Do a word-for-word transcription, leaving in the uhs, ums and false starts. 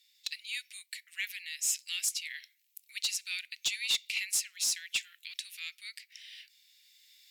a new book, Ravenous, last year, which is about a Jewish cancer researcher, Otto Warburg,